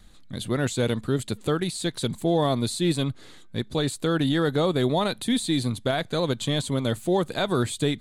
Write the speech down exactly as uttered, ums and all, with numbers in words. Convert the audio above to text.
as Winterset improves to thirty-six and four on the season. They placed third a year ago. They won it two seasons back. They'll have a chance to win their fourth ever state